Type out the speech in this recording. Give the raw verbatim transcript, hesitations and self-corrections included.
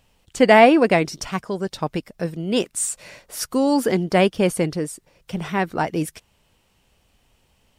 Today, we're going to tackle the topic of N I